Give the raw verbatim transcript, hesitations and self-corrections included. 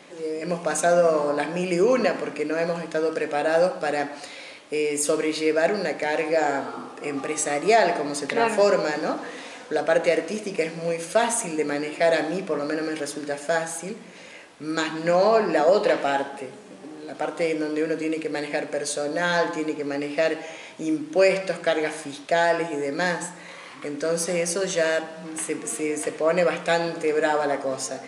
Eh, hemos pasado las mil y una porque no hemos estado preparados para eh, sobrellevar una carga empresarial, como se transforma, claro, ¿no? La parte artística es muy fácil de manejar, a mí por lo menos me resulta fácil, más no la otra parte. La parte en donde uno tiene que manejar personal, tiene que manejar impuestos, cargas fiscales y demás. Entonces eso ya se, se, se pone bastante brava la cosa.